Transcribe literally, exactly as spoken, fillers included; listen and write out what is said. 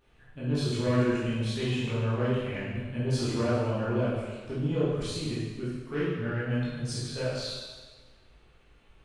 and Missus Rogers being stationed on our right hand, and Missus Rattle on our left, the meal proceeded with great merriment and success.